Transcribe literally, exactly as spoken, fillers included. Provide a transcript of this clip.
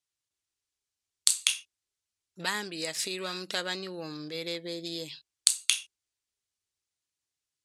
Bambi yafiirwa mutabani we omubereberye.